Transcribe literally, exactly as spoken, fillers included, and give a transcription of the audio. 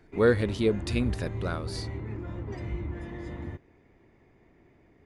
Where had he obtained that blouse?